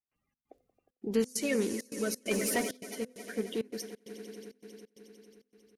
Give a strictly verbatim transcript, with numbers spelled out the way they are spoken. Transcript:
The series was executive produced.